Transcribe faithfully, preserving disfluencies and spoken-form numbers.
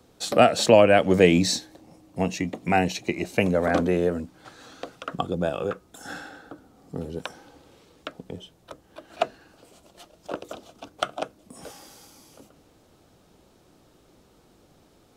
So that'll slide out with ease once you manage to get your finger around here and mug about with it. Where is it? There it is.